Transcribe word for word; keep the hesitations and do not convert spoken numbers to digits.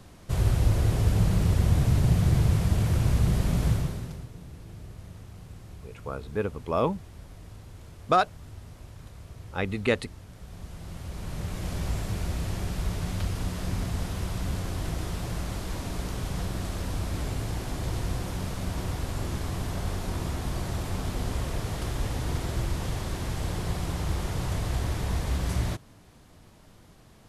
Which was a bit of a blow. But I did get to...